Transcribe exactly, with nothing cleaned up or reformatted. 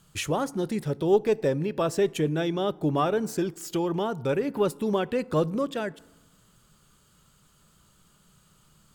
વિશ્વાસ નથી થતો કે તેમની પાસે ચેન્નઈમાં કુમારન સિલ્ક્સ સ્ટોરમાં દરેક વસ્તુ માટે કદનો ચાર્ટ છે.